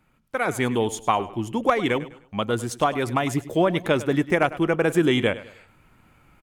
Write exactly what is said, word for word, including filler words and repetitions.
trazendo aos palcos do Guairão uma das histórias mais icônicas da literatura brasileira.